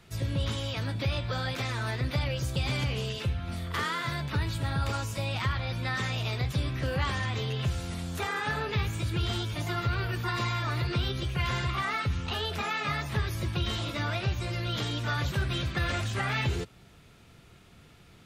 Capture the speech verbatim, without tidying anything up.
For me, I'm a big boy now and I'm very scary. I punch my wall, stay out at night, and I do karate. Don't message me cause I won't reply, I wanna make you cry. Ain't that how it's supposed to be, though it isn't me, boss will be first, right?